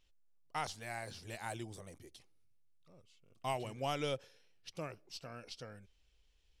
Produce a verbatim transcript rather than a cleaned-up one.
Ah, je voulais, je voulais aller aux Olympiques. Ah, shit. Ah ouais, moi, là, j'étais un, j'étais un, j'étais un